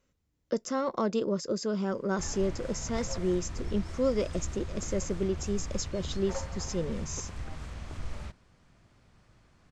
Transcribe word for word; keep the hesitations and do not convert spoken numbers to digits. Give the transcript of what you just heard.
A Town audit was also held last year to assess ways to improve the estate's accessibility especially to seniors.